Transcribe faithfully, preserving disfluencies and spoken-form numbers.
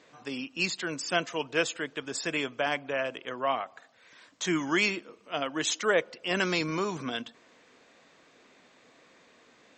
the Eastern Central District of the city of Baghdad, Iraq, to re, uh, restrict enemy movement